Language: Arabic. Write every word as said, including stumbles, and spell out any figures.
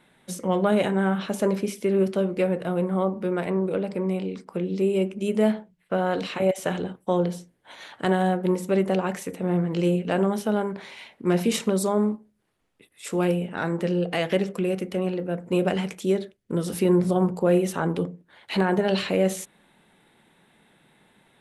بس والله انا حاسه ان في ستيريوتايب جامد قوي، ان هو بما ان بيقولك ان الكليه جديده فالحياه سهله خالص. انا بالنسبه لي ده العكس تماما. ليه؟ لانه مثلا ما فيش نظام شويه عند ال- غير الكليات التانية اللي مبنيه بقالها كتير، نظ- في نظام كويس عنده. احنا عندنا الحياه